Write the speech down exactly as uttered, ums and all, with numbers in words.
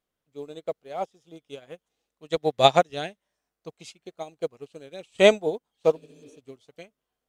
जोड़ने का प्रयास इसलिए किया है तो जब वो बाहर जाएं तो किसी के काम के भरोसे नहीं रहें, स्वयं वो सर्वजन से जुड़ सकें।